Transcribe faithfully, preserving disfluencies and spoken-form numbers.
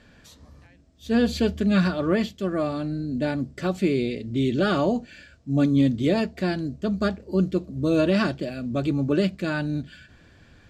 Sesetengah restoran dan kafe di Laos menyediakan tempat untuk berehat bagi membolehkan